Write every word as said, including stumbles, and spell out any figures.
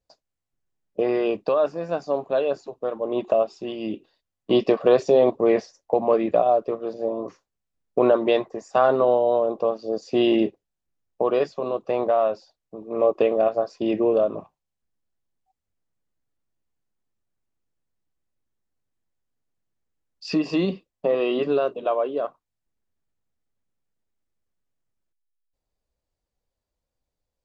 Eh, todas esas son playas súper bonitas y, y te ofrecen pues comodidad, te ofrecen un ambiente sano, entonces sí, por eso no tengas, no tengas así duda, ¿no? Sí, sí, eh, Islas de la Bahía.